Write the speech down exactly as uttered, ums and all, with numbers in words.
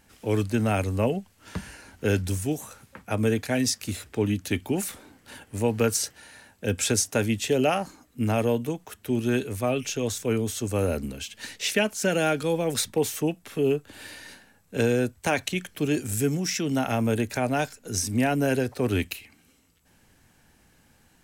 ordynarną dwóch amerykańskich polityków wobec przedstawiciela narodu, który walczy o swoją suwerenność. Świat zareagował w sposób taki, który wymusił na Amerykanach zmianę retoryki.